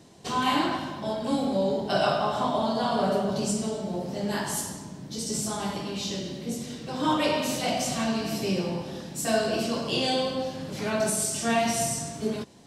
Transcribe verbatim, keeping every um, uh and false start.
higher or normal, uh, or lower than what is normal, then that's just a sign that you shouldn't. Because your heart rate reflects how you feel. So if you're ill, if you're under stress, then your